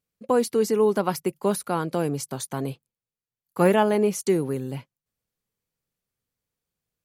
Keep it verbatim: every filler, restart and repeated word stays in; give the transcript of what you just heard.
poistuisi luultavasti koskaan toimistostani. Koiralleni Stewille.